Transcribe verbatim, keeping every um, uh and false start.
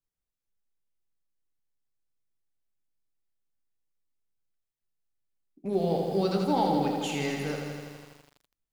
我我的话，我觉得。